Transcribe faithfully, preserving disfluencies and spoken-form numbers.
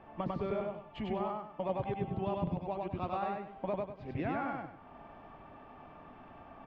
Ma soeur, tu vois, on va prier pour toi, pour pouvoir du travail. On va... C'est bien.